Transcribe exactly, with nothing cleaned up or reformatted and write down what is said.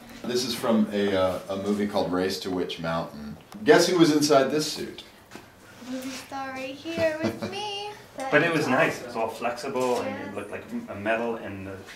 This is from a, uh, a movie called Race to Witch Mountain. Guess who was inside this suit? Movie star right here with me. But it was nice. It was all flexible, and it looked like a metal in the